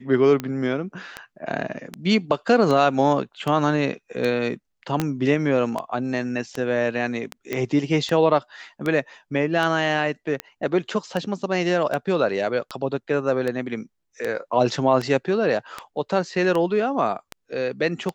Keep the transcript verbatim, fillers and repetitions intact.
ekmek olur bilmiyorum. Ee, bir bakarız abi, o şu an hani e, tam bilemiyorum annen ne sever yani, hediyelik eşya olarak böyle Mevlana'ya ait bir, ya böyle çok saçma sapan hediyeler yapıyorlar ya, böyle Kapadokya'da da böyle ne bileyim e, alçı malçı yapıyorlar ya, o tarz şeyler oluyor ama e, ben çok